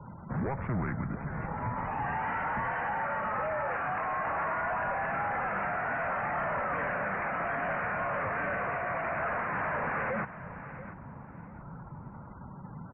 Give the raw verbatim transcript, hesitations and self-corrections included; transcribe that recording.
walks away with the ticket.